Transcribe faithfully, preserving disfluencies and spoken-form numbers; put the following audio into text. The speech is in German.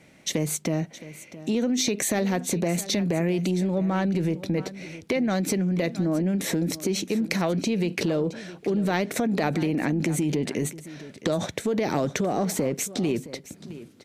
Schwester. Ihrem Schicksal hat Sebastian Barry diesen Roman gewidmet, der neunzehnhundertneunundfünfzig im County Wicklow, unweit von Dublin, angesiedelt ist. Dort, wo der Autor auch selbst lebt.